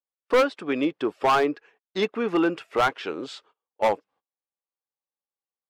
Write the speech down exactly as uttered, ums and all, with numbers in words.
First, we need to find equivalent fractions of